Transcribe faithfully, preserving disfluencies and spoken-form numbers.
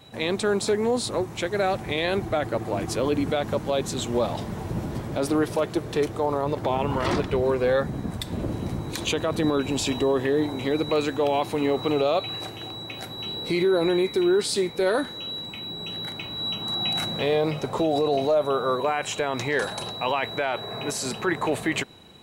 And turn signals, oh, check it out, and backup lights, L E D backup lights as well. Has the reflective tape going around the bottom, around the door there. So check out the emergency door here. You can hear the buzzer go off when you open it up. Heater underneath the rear seat there. And the cool little lever or latch down here. I like that. This is a pretty cool feature.